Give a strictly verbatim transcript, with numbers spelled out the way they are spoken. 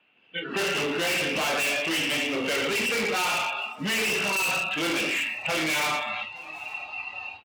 The crystal created by that three-dimensional surface. These things are really hard to image, coming out